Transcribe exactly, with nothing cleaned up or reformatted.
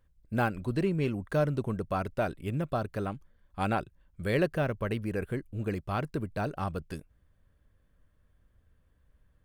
நான் குதிரை மேல் உட்கார்ந்து கொண்டு பார்த்தால் என்ன பார்க்கலாம் ஆனால் வேளக்காரப் படைவீரர்கள் உங்களைப் பார்த்துவிட்டால் ஆபத்து.